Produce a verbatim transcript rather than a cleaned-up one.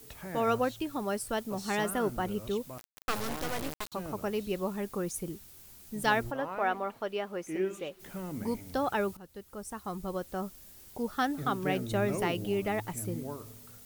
পৰৱৰ্তী সময়ছোৱাত মহাৰাজা উপাধিটো সামন্তবাদী শাসকসকলে ব্যৱহাৰ কৰিছিল, যাৰ ফলত পৰামৰ্শ দিয়া হৈছিল যে গুপ্ত আৰু ঘটোৎকচা সম্ভৱতঃ কুশান সাম্ৰাজ্যৰ জাইগিৰদাৰ আছিল।